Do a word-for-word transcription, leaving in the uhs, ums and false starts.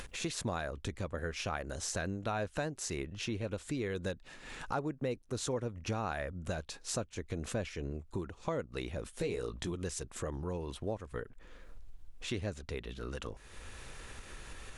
She smiled to cover her shyness, and I fancied she had a fear that I would make the sort of jibe that such a confession could hardly have failed to elicit from Rose Waterford. She hesitated a little.